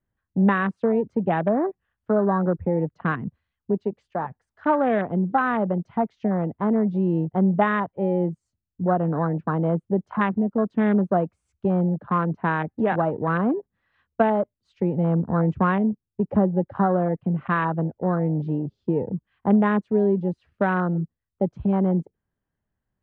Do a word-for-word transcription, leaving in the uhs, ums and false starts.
macerate together for a longer period of time, which extracts color and vibe and texture and energy. And that is what an orange wine is. The technical term is like skin contact yeah. white wine, but street name orange wine because the color can have an orangey hue. And that's really just from the tannins